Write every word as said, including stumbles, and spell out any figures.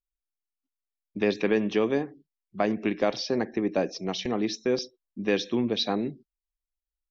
Des de ben jove va implicar-se en activitats nacionalistes des d'un vessant.